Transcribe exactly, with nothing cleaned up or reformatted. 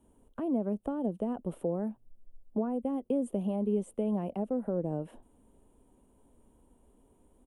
I never thought of that before. Why, that is the handiest thing I ever heard of.